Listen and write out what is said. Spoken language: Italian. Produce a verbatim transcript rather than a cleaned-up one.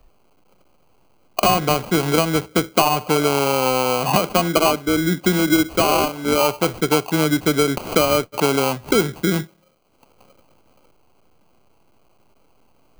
Ah, ma sì, un grande spettacolo, Sandra, bellissimi dettagli, forse qualcuno dice del secolo, sì, sì.